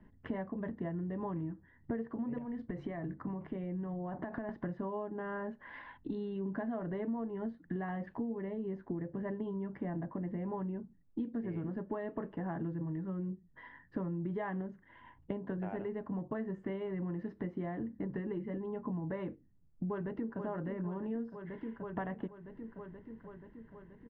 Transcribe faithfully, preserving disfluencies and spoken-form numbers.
queda convertida en un demonio, pero es como un Mira, demonio especial, como que no ataca a las personas y un cazador de demonios la descubre y descubre pues al niño que anda con ese demonio y pues eso no sí, se puede porque ajá, los demonios son, son villanos. Entonces él le claro. dice como pues este demonio es especial, entonces le dice al niño como ve, vuélvete un cazador de demonios para que